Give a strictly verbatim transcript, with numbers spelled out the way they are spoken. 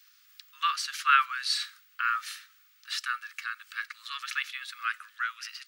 Lots of flowers have the standard kind of petals. Obviously if you're doing something like a rose, it's a